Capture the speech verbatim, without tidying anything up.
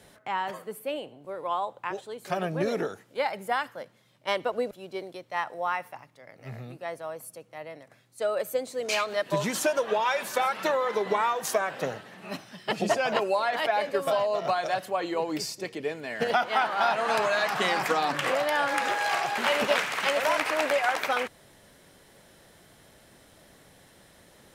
as the same. We're all actually well, kind of neuter. Yeah, exactly. And but we, you didn't get that Y factor in there. Mm-hmm. You guys always stick that in there. So essentially, male nipples. Did you say the Y factor or the wow factor? She said the Y factor followed by that's why you always stick it in there. Yeah, well, I don't know where that came from. You know, and, again, and essentially they are functional.